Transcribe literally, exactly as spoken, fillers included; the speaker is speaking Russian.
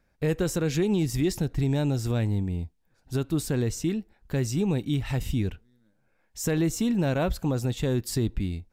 Это сражение известно тремя названиями – Зату-Салясиль, Казима и Хафир. Салясиль на арабском означают «цепи»,